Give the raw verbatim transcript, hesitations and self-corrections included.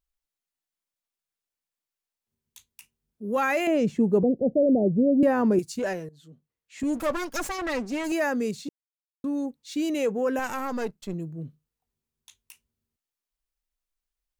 Waye shugaban ƙasar Najeriya mai ci a yanzu? Shugaban ƙasar Najeriya mai ci a yanzu shi ne Bola Ahmed Tinubu.